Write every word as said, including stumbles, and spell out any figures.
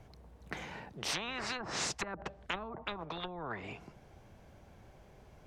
Jesus stepped out of glory